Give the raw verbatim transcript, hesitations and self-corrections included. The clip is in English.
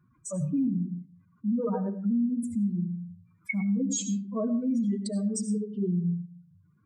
For him, you are a green field, from which he always returns with gain.